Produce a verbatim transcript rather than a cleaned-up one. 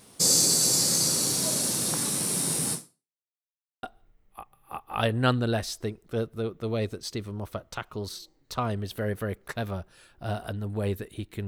I nonetheless think that the the way that Steven Moffat tackles time is very, very clever, uh, and the way that he can